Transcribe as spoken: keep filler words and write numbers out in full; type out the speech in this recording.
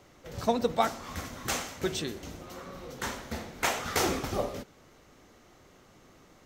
카운터 빡. 그렇지.